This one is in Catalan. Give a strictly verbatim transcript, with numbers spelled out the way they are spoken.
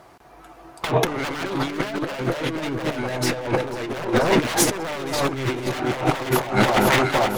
El programari lliure preveu una independència del desenvolupador gràcies a la disponibilitat de codi font.